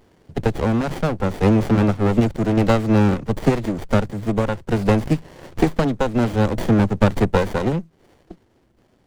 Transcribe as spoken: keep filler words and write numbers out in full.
Pytać o marszałka Sejmu Szymona Hołownię, który niedawno potwierdził start w wyborach prezydenckich. Czy jest pani pewna, że otrzyma poparcie P S L u?